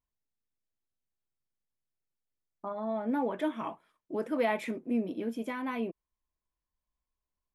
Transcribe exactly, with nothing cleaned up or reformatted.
哦，那我正好我特别爱吃玉米，尤其加拿大玉米。